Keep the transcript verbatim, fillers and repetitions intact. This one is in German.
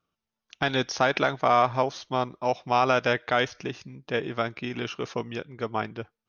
Eine Zeit lang war Haußmann auch Maler der geistlichen, der evangelisch reformierten Gemeinde.